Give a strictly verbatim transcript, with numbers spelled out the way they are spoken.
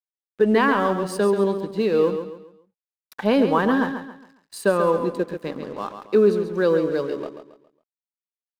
But now, with so little to do, hey, why not? So we took a family walk. It was really, really lovely.